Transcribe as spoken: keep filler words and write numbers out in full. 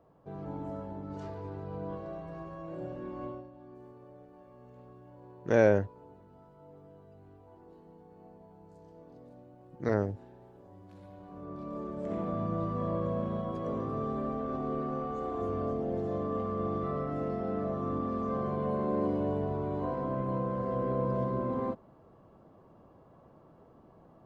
É, é.